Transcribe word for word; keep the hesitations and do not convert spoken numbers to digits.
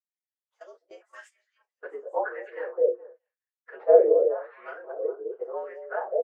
But it's always good. Contrary to that, it's always bad.